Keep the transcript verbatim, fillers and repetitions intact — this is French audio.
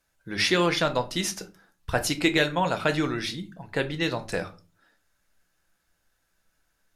Le chirurgien-dentiste pratique également la radiologie en cabinet dentaire.